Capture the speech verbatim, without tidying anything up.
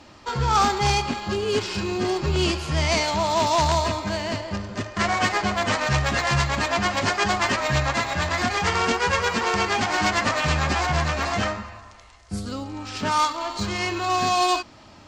I szumice owe. Slušat ćemo